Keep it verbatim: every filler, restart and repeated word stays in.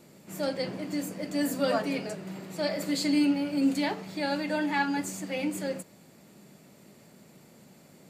so that it is it is worthy enough. So especially in India, here we don't have much rain, so it's